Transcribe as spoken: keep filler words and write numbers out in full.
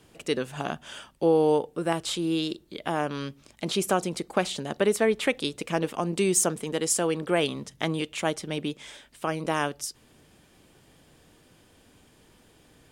of her, or that she um, and she's starting to question that. But it's very tricky to kind of undo something that is so ingrained, and you try to maybe find out